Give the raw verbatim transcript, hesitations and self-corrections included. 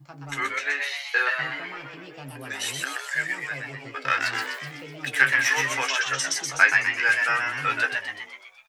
ทำบ้านประมาณที่มีการหัวไหลและน้ำไฟบุกจอดมันเป็นย้อนการเกิดจากที่บ้าน